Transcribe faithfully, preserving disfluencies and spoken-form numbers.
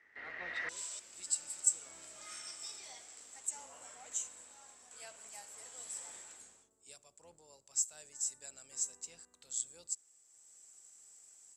Одно человек ВИЧ-инфицирован. Хотела бы помочь, я бы не отвергался. Я попробовал поставить себя на место тех, кто живет